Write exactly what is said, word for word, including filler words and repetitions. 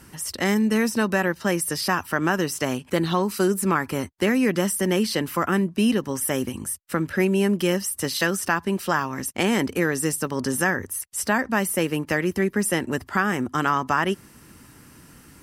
And there's no better place to shop for Mother's Day than Whole Foods Market. They're your destination for unbeatable savings, from premium gifts to show-stopping flowers and irresistible desserts. Start by saving thirty-three percent with Prime on all body